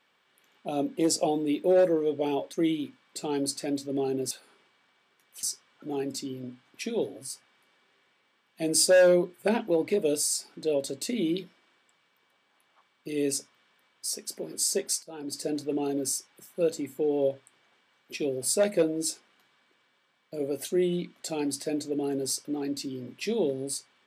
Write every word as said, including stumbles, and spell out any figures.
um, is on the order of about three times ten to the minus nineteen joules. And so that will give us delta T is six point six times ten to the minus thirty-four joule seconds over three times ten to the minus nineteen joules,